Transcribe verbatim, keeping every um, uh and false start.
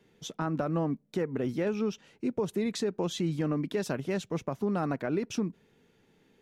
Αντανόμ και Μπρεγέζους υποστήριξε πως οι υγειονομικές αρχές προσπαθούν να ανακαλύψουν